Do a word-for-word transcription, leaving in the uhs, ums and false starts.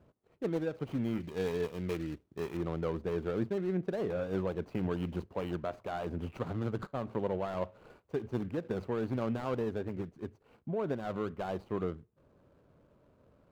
Yeah, maybe that's what you need, and maybe, you know, in those days, or at least maybe even today, uh, is like a team where you just play your best guys and just drive them to the ground for a little while to, to get this. Whereas, you know, nowadays I think it's it's more than ever guys sort of